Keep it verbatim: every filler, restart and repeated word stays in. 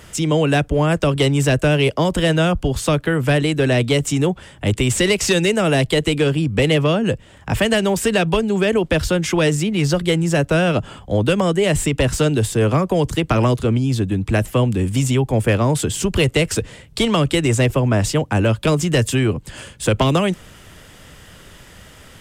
Timon Lapointe, organisateur et entraîneur pour Soccer Vallée de la Gatineau, a été sélectionné dans la catégorie bénévole. Afin d'annoncer la bonne nouvelle aux personnes choisies, les organisateurs ont demandé à ces personnes de se rencontrer par l'entremise d'une plateforme de visioconférence sous prétexte qu'il manquait des informations à leur candidature. Cependant, une